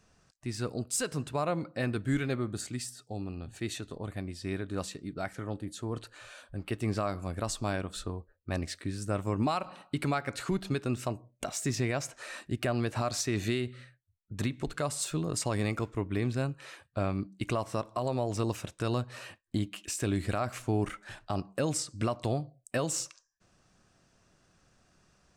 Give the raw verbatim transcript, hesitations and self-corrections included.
Het is uh, ontzettend warm en de buren hebben beslist om een feestje te organiseren. Dus als je op de achtergrond iets hoort, een kettingzagen van Grasmaaier of zo, mijn excuses daarvoor. Maar ik maak het goed met een fantastische gast. Ik kan met haar cv drie podcasts vullen, dat zal geen enkel probleem zijn. Um, ik laat het haar allemaal zelf vertellen. Ik stel u graag voor aan Els Blaton. Els...